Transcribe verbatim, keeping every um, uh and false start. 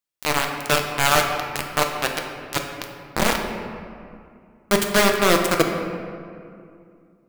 Which way